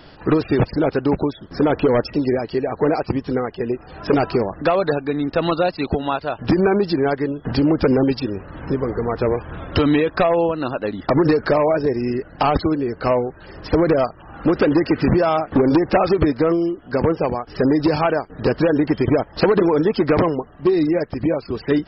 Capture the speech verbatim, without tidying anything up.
rose suna ta doko su suna kewa cikin gari a Kele, akwai na asibiti nan a Kele suna kewa. Gawa da ganin ta maza ce ko mata? Din namiji ne na gani, din mutan namiji ne, ni ban ga mata ba. To me ya kawo wannan hadari? Abin da ya kawo azari aso ne ya kawo, saboda motan da yake tafiya wanda ya taso bai gan gabansa ba sannan je hada da tren da yake tafiya, saboda wanda yake gaban bai yi tafiya sosai